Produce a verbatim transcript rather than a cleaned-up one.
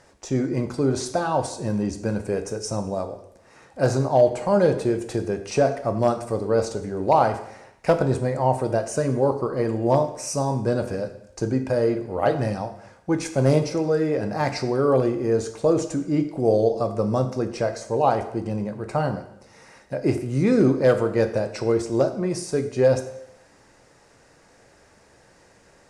to include a spouse in these benefits at some level. As an alternative to the check a month for the rest of your life, companies may offer that same worker a lump sum benefit to be paid right now, which financially and actuarially is close to equal of the monthly checks for life beginning at retirement. Now, if you ever get that choice, let me suggest